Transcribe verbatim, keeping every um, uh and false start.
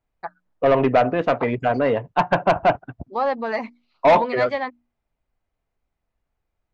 Tolong dibantu ya sampai di sana ya. Boleh, boleh. Hubungin Oke, aja nanti.